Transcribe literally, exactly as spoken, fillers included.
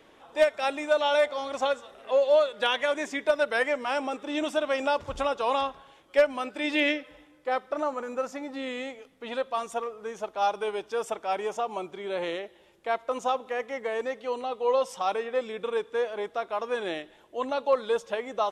ਤੇ ਅਕਾਲੀ ਦਲ ਵਾਲੇ ਕਾਂਗਰਸ ਵਾਲੇ ਉਹ ਜਾ ਕੇ ਉਹਦੀ ਸੀਟਾਂ ਤੇ ਬਹਿ ਗਏ। ਮੈਂ ਮੰਤਰੀ ਜੀ ਨੂੰ ਸਿਰਫ ਇੰਨਾ ਪੁੱਛਣਾ ਚਾਹੁੰਦਾ ਕਿ ਮੰਤਰੀ ਜੀ ਕੈਪਟਨ ਅਮਰਿੰਦਰ ਸਿੰਘ ਜੀ ਪਿਛਲੇ ਪੰਜ ਸਾਲ ਦੀ ਸਰਕਾਰ ਦੇ ਵਿੱਚ ਸਰਕਾਰੀਆ ਸਾਹਿਬ ਮੰਤਰੀ ਰਹੇ। ਕੈਪਟਨ ਸਾਹਿਬ ਕਹਿ ਕੇ ਗਏ ਨੇ ਕਿ ਉਹਨਾਂ ਕੋਲ ਸਾਰੇ ਜਿਹੜੇ ਲੀਡਰ ਰੇਤੇ ਰੇਤਾ ਕੱਢਦੇ ਨੇ ਉਹਨਾਂ ਕੋਲ ਲਿਸਟ ਹੈਗੀ ਦਸ